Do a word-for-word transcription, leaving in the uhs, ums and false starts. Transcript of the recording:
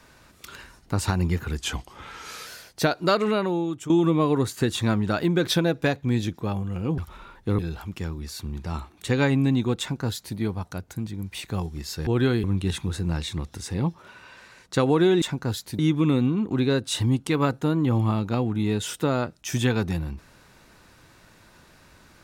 다 사는 게 그렇죠. 자, 나른한 오후 좋은 음악으로 스트레칭합니다. 임백천의 백뮤직과 오늘 여러분 함께하고 있습니다. 제가 있는 이곳 창가 스튜디오 바깥은 지금 비가 오고 있어요. 월요일 분 계신 곳의 날씨는 어떠세요? 자, 월요일 창가 스튜디오 이 부는 우리가 재밌게 봤던 영화가 우리의 수다 주제가 되는